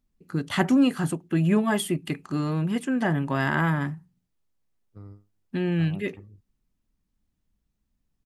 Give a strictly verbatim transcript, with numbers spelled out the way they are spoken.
그 다둥이 가족도 이용할 수 있게끔 해준다는 거야. 음, 음, 아, 그- 좀,